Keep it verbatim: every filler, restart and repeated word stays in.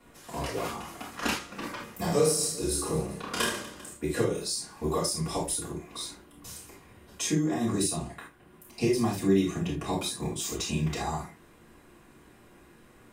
Alright. Now this is cool because we've got some popsicles. To Angry Sonic. Here's my three D printed popsicles for Team Dark.